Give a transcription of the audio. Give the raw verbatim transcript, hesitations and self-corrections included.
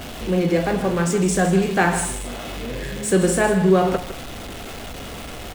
menyediakan formasi disabilitas sebesar dua